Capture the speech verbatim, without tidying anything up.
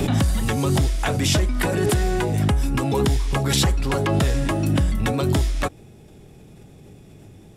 Не могу обещать карты, но могу угощать латте. Не могу